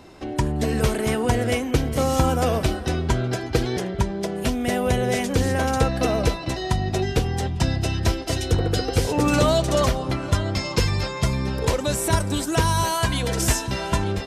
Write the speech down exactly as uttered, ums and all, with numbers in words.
Lo revuelven todo y me vuelven loco. Loco por besar tus labios.